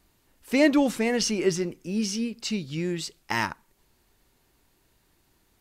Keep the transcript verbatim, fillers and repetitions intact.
FanDuel Fantasy is an easy-to-use app.